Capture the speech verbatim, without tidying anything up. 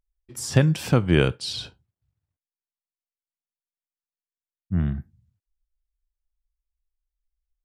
Dezent verwirrt. Hm.